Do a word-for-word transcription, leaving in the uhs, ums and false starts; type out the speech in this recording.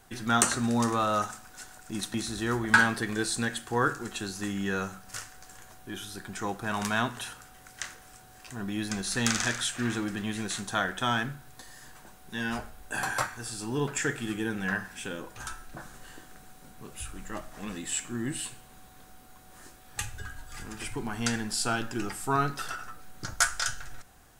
To mount some more of uh, these pieces here, we're mounting this next part, which is the uh, this is the control panel mount. We're going to be using the same hex screws that we've been using this entire time. Now, this is a little tricky to get in there, so whoops, we dropped one of these screws. I'll just put my hand inside through the front.